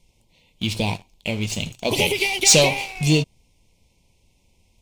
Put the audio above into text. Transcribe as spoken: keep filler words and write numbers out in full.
You've got everything. Okay, so the